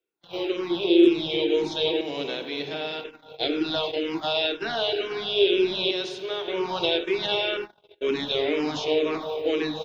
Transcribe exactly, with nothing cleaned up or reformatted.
يبصرون بها أم لهم آذان يسمعون بها قل ادعوا شركاءكم